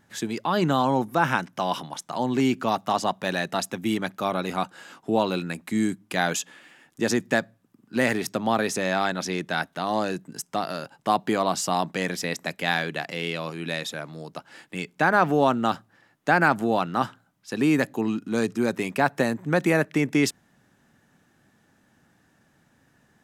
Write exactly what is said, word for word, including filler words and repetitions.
syvi aina on ollut vähän tahmasta, on liikaa tasapelejä tai sitten viime kaudella ihan huolellinen kyykkäys ja sitten lehdistö marisee aina siitä, että Tapiolassa on perseistä käydä, ei ole yleisöä ja muuta. Niin tänä vuonna, tänä vuonna se liite kun lyötiin käteen, me tiedettiin tis